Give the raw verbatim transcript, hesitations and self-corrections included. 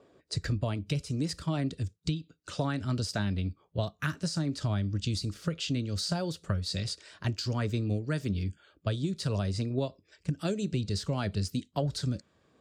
to combine getting this kind of deep client understanding while at the same time reducing friction in your sales process and driving more revenue by utilizing what can only be described as the ultimate